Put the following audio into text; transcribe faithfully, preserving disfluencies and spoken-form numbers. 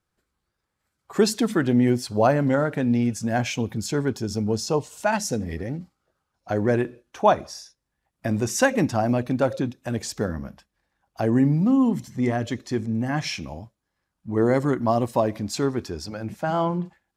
Christopher Demuth's Why America Needs National Conservatism was so fascinating, I read it twice. And the second time I conducted an experiment. I removed the adjective national wherever it modified conservatism and found